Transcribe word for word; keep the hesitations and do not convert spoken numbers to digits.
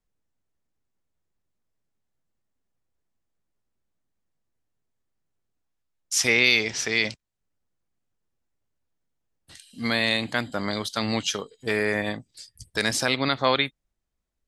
Sí, sí, me encanta, me gustan mucho. Eh, ¿tenés alguna favorita?